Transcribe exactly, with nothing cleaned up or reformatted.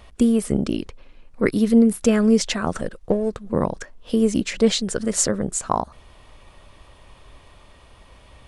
These, indeed, were even in Stanley's childhood old-world, hazy traditions of the servants' hall.